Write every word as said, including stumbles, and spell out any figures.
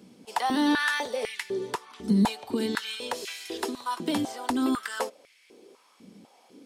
Idamale ni kweli mapenzi unoga